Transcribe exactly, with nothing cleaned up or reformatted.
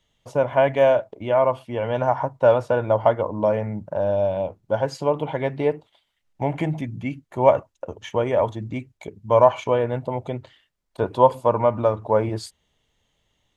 مثلا حاجة يعرف يعملها، حتى مثلا لو حاجة اونلاين. أه بحس برضو الحاجات ديت ممكن تديك وقت شوية، او تديك براح شوية، ان انت ممكن ت- توفر مبلغ كويس.